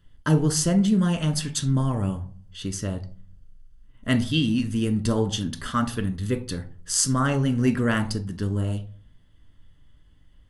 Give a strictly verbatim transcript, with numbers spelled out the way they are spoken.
"I will send you my answer tomorrow," she said. And he, the indulgent, confident Victor, smilingly granted the delay.